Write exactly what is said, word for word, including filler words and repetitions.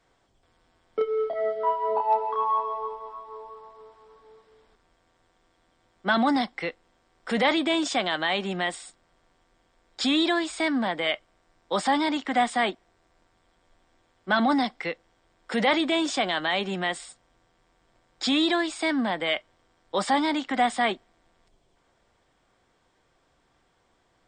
まもなく下り電車が参ります。黄色い線までお下がりください。まもなく下り電車が参ります。黄色い線までお下がりください。